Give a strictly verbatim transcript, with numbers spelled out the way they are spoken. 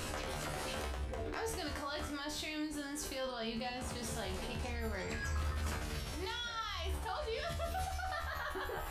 I was gonna collect mushrooms in this field while you guys just like take care of birds. Nice! Told you!